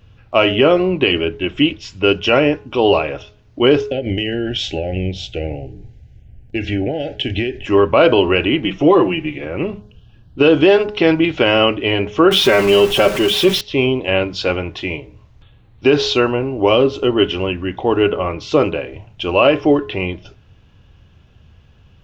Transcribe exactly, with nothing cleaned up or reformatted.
A young David defeats the giant Goliath with a mere slung stone. If you want to get your Bible ready before we begin, the event can be found in First Samuel chapter sixteen and seventeen. This sermon was originally recorded on Sunday, July fourteenth,